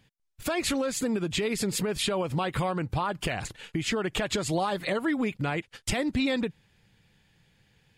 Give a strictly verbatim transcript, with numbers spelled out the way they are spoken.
Thanks for listening to the Jason Smith Show with Mike Harmon podcast. Be sure to catch us live every weeknight, ten p.m. to